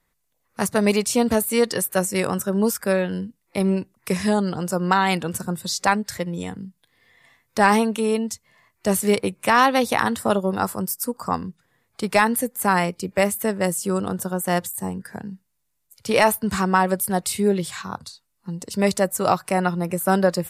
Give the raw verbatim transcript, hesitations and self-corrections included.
Was beim Meditieren passiert, ist, dass wir unsere Muskeln im Gehirn, unser Mind, unseren Verstand trainieren. Dahingehend, dass wir, egal welche Anforderungen auf uns zukommen, die ganze Zeit die beste Version unserer selbst sein können. Die ersten paar Mal wird's natürlich hart. Und ich möchte dazu auch gerne noch eine gesonderte